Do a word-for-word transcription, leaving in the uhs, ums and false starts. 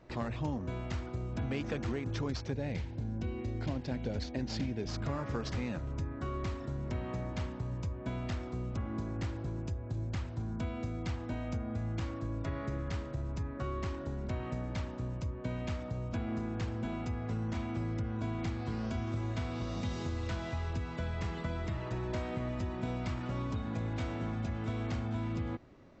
car home. Make a great choice today. Contact us and see this car firsthand.